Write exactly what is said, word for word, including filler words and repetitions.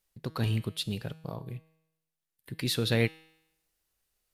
तो कहीं कुछ नहीं कर पाओगे, क्योंकि सोसाइटी